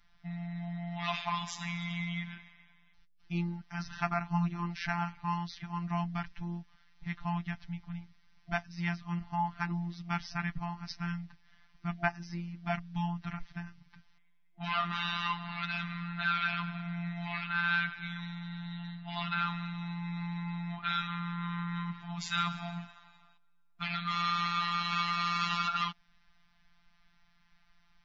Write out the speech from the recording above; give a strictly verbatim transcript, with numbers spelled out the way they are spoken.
وحاصیل. این از خبرهای آن شهرهاست که آن را بر تو حکایت می‌کنیم. بعضی از آنها هنوز بر سر پا هستند و بعضی بر باد رفتند. و ما ظلمناهم ولكن ظلموا انفسهم فما